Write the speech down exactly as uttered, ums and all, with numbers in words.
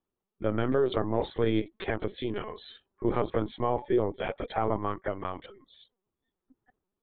The members are mostly campesinos, who husband small fields at the Talamanca Mountains.